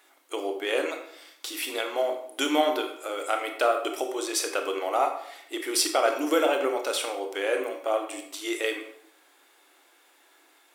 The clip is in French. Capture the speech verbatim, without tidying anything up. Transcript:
européenne qui finalement demande euh, à Meta de proposer cet abonnement-là, et puis aussi par la nouvelle réglementation européenne, on parle du D A M